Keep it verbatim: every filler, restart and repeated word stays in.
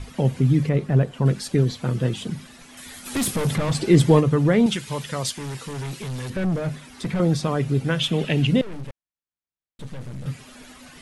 of the U K Electronic Skills Foundation. This podcast is one of a range of podcasts we're recording in November to coincide with National Engineering Day of November.